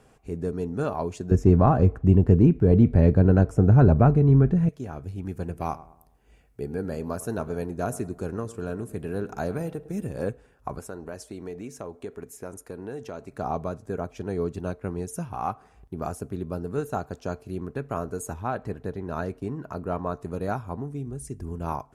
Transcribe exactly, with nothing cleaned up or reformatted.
හෙද මෙන්ම ඖෂධ සේවා එක් දිනකදී වැඩි පැය ගණනක් සඳහා ලබා ගැනීමට හැකියාව හිමි වනවා. මෙම මැයි මාස නවවැනිදා සිදු කරන ඕස්ට්‍රේලියානු ෆෙඩරල් අයවැයට පෙර අවසන් රැස්වීමේදී සෞඛ්‍ය ප්‍රතිසංස්කරණ ජාතික ආබාධිත රක්ෂණ යෝජනා ක්‍රමය සහ නිවාස පිළිබඳව සාකච්ඡා කිරීමට ප්‍රාන්ත සහ ටෙරිටරි නායකින් අග්‍රාමාත්‍යවරයා හමුවීම සිදු වුණා.